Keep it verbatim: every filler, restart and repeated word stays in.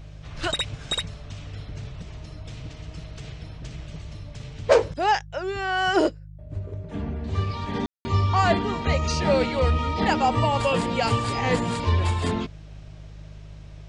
I will make sure you're never bothered again.